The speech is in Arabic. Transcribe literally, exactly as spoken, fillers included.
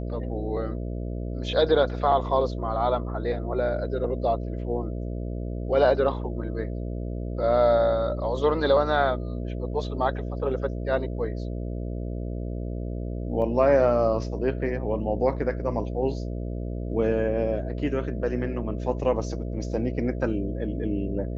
طب ومش قادر اتفاعل خالص مع العالم حاليا، ولا قادر ارد على التليفون، ولا قادر اخرج من البيت. فاعذرني لو انا مش بتواصل معاك الفترة اللي فاتت يعني كويس. والله يا صديقي، هو الموضوع كده كده ملحوظ، واكيد واخد بالي منه من فتره، بس كنت مستنيك ان انت ال ال ال